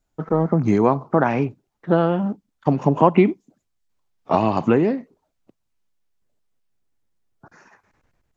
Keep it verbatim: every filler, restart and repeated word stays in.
nó, nó, nó nhiều không, nó đầy, nó không không khó kiếm. Ờ hợp lý ấy.